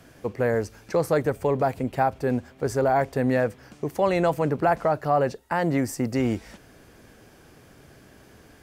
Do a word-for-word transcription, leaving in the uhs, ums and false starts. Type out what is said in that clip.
Players, just like their fullback and captain Vasily Artemyev, who funnily enough went to Blackrock College and U C D.